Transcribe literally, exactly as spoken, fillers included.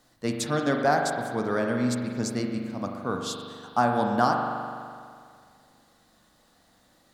They turn their backs before their enemies because they become accursed. I will not